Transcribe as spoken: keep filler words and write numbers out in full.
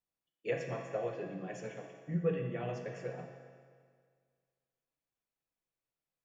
Erstmals dauerte die Meisterschaft über den Jahreswechsel an.